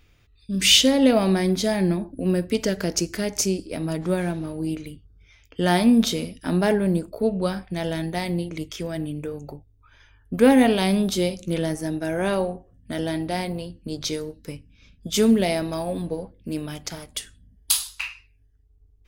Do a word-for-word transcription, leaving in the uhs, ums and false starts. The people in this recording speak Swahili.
Mshale wa manjano umepita katikati ya maduara mawili. La nje ambalo ni kubwa na la ndani likiwa ni ndogo. Duara la nje ni la zambarau na la ndani ni jeupe. Jumla ya maumbo ni matatu.